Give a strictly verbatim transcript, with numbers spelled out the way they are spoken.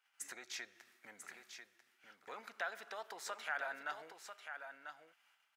ستريتشد ممبرين. ويمكن تعريف التوتر السطحي على أنه